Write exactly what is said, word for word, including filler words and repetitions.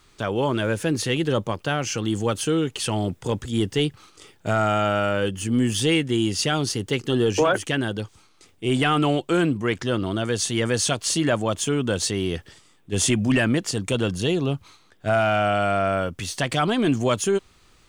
Ottawa, on avait fait une série de reportages sur les voitures qui sont propriétés euh, du Musée des sciences et technologies ouais. du Canada. Et ils en ont une, Bricklin. On avait, il avait sorti la voiture de ses, de ses boulamites, c'est le cas de le dire, là. Euh, puis c'était quand même une voiture